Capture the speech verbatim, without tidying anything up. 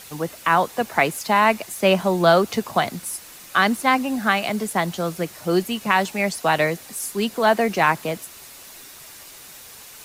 without the price tag, say hello to Quince. I'm snagging high-end essentials like cozy cashmere sweaters, sleek leather jackets,